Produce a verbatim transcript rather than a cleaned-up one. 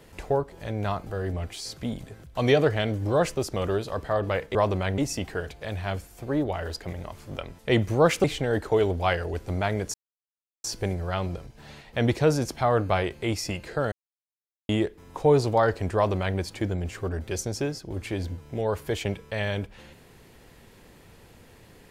torque and not very much speed. On the other hand, brushless motors are powered by a rod the magnet A C current and have three wires coming off of them. A brushless stationary coil of wire with the magnets spinning around them. And because it's powered by A C current, the coils of wire can draw the magnets to them in shorter distances, which is more efficient and